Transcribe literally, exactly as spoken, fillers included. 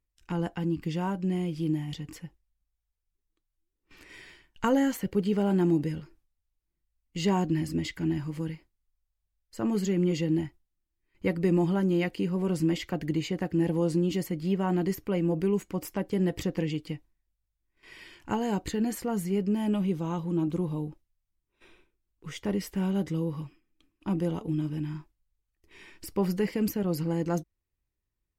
ale ani k žádné jiné řece. Alea se podívala na mobil. Žádné zmeškané hovory. Samozřejmě, že ne. Jak by mohla nějaký hovor zmeškat, když je tak nervózní, že se dívá na displej mobilu v podstatě nepřetržitě. Alea přenesla z jedné nohy váhu na druhou. Už tady stála dlouho a byla unavená. S povzdechem se rozhlédla.